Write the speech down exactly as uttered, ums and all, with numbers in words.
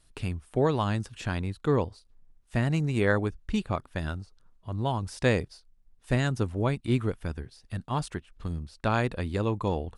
came four lines of Chinese girls, fanning the air with peacock fans on long staves. Fans of white egret feathers and ostrich plumes dyed a yellow gold.